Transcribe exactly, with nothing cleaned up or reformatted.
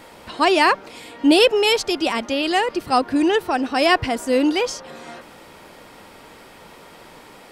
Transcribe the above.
Heuer. Neben mir steht die Adele, die Frau Kühnel von Heuer persönlich.